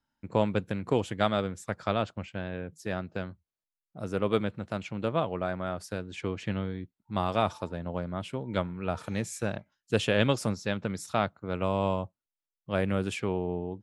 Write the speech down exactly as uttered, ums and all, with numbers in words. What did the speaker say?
במקום בנטנקור, שגם היה במשחק חלש, כמו שציינתם, אז זה לא באמת נתן שום דבר, אולי אם היה עושה איזשהו שינוי מערך, אז היינו רואים משהו, גם להכניס, זה שאמרסון סיים את המשחק, ולא ראינו איזשהו